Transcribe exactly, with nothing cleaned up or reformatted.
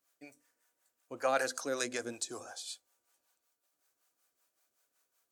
what God has clearly given to us.